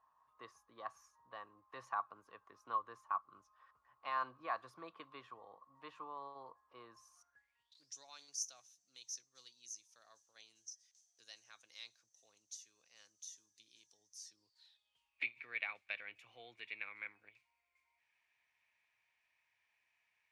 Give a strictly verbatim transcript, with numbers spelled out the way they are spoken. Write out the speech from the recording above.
this yes, then this happens. If this no, this happens. And yeah, just make it visual. Visual is... Drawing stuff makes it really easy for our brains to then have an anchor point to, and to be able to figure it out better and to hold it in our memory.